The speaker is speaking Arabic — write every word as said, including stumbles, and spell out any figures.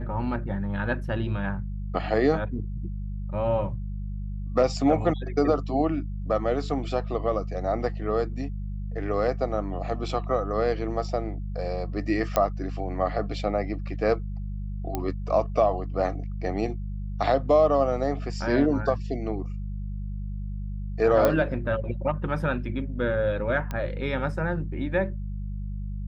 هم يعني عادات سليمة يعني. صحية. عادات مفيدة. اه. بس طب ممكن وغير تقدر كده. تقول بمارسهم بشكل غلط. يعني عندك الروايات دي، الروايات انا ما بحبش اقرا روايه غير مثلا بي دي اف على التليفون. ما بحبش انا اجيب كتاب وبتقطع وتبهدل. جميل. احب اقرا وانا نايم في السرير ايوه معاك. ومطفي النور. ايه رايك؟ هقول لك، انت لو جربت مثلا تجيب آه، رواية حقيقية مثلا في ايدك،